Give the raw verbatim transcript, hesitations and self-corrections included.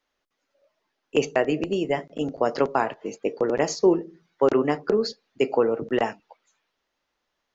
Está dividida en cuatro partes de color azul por una cruz de color blanco.